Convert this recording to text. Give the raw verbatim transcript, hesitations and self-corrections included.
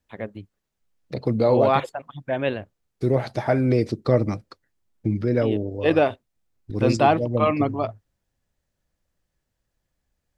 الحاجات دي. تاكل بقى هو وبعد كده احسن واحد بيعملها. تروح تحلي في الكرنك، قنبله ايه و... إيه ده؟ ده ورز انت عارف بلبن الكرنك كده. بقى.